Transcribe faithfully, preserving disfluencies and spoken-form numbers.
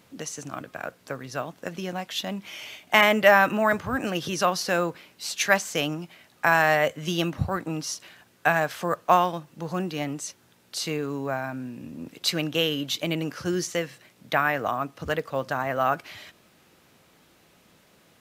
This is not about the result of the election. And uh, more importantly, he's also stressing uh, the importance uh, for all Burundians to, um, to engage in an inclusive dialogue, political dialogue,